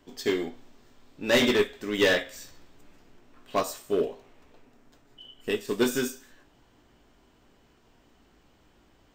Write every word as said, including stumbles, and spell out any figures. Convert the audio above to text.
to negative three x plus four. Okay, so this is